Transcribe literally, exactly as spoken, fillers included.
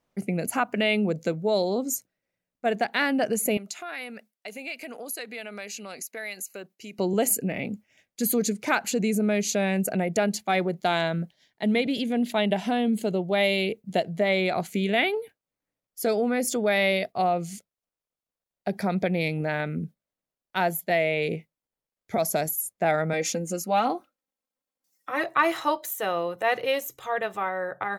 everything that's happening with the wolves. But at the end, at the same time, I think it can also be an emotional experience for people listening to sort of capture these emotions and identify with them and maybe even find a home for the way that they are feeling. So almost a way of accompanying them as they process their emotions as well. I, I hope so. That is part of our, our